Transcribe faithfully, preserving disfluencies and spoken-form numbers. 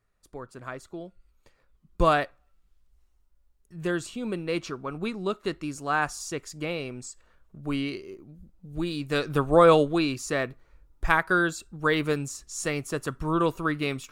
sports in high school. But there's human nature. When we looked at these last six games, we, we the, the royal we said, Packers, Ravens, Saints, that's a brutal three-game